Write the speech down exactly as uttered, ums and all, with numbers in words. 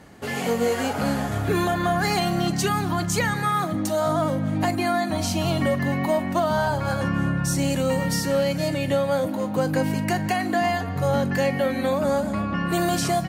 Mama we ni chungu cha moto, hadi wanashindwa kukopoa. Siruhusu wenye midomo kukwa, kafika kando yako akadonoa. Nimesha